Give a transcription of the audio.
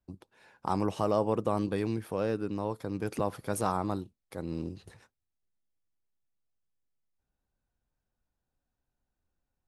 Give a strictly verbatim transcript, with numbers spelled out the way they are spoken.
عملوا حلقة برضه عن بيومي فؤاد ان هو كان بيطلع في كذا عمل كان.